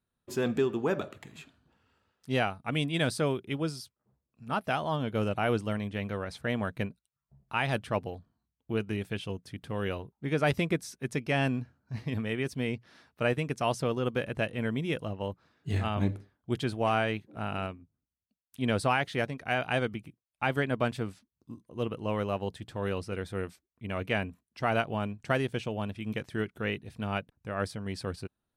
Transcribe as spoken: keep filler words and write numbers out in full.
to then build a web application. Yeah. I mean, you know, so it was not that long ago that I was learning Django REST Framework, and I had trouble with the official tutorial because I think it's, it's again, maybe it's me, but I think it's also a little bit at that intermediate level, yeah, um, which is why, um, you know, so I actually, I think I, I have a big, I've written a bunch of a little bit lower level tutorials that are sort of, you know, again, try that one, try the official one. If you can get through it, great. If not, there are some resources.